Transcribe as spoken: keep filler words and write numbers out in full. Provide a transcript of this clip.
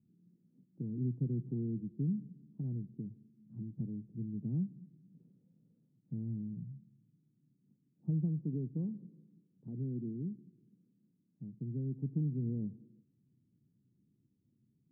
또 일터를 보호해 주신 하나님께 감사를 드립니다. 어, 환상 속에서 다니엘이 굉장히 고통 중에